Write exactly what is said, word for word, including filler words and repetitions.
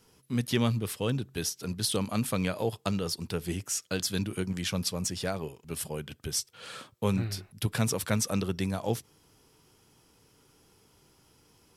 mit jemandem befreundet bist, dann bist du am Anfang ja auch anders unterwegs, als wenn du irgendwie schon zwanzig Jahre befreundet bist. Und hm. du kannst auf ganz andere Dinge aufbauen.